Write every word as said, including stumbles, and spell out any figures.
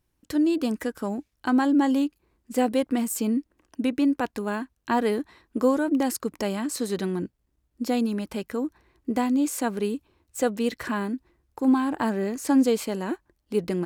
सावथुननि देंखोखौ अमाल मालिक, जावेद महसिन, बिपिन पाटवा आरो गौरब दासगुप्ताया सुजुदोंमोन, जायनि मेथाइखौ दानिश साबरी, शब्बीर खान, कुमार आरो सन्जय छेला लिरदोंमोन।